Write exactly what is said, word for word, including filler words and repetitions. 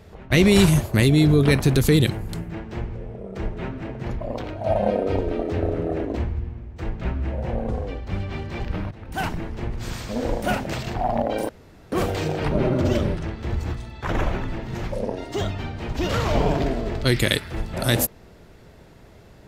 Maybe, maybe we'll get to defeat him. Okay, I